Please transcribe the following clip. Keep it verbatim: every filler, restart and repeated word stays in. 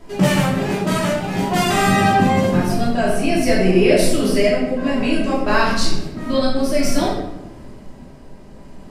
As fantasias e adereços eram um complemento à parte. Dona Conceição